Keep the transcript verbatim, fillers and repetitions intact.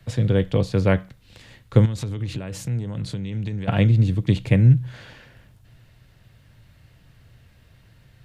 Direktors, der sagt, können wir uns das wirklich leisten, jemanden zu nehmen, den wir eigentlich nicht wirklich kennen?